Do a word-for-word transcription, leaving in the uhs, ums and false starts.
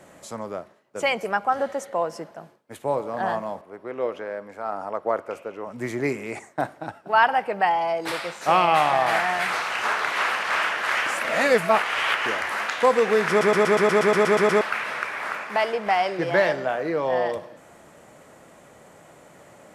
Sono da, da Senti, ma quando ti sposito? Mi sposo? Eh. No, no, per quello cioè, mi sa alla quarta stagione. Dici lì? Guarda che belli che sono. Ah. Eh. Eh, fa... Proprio quei giorni. Belli belli. Che eh. bella, io... Eh.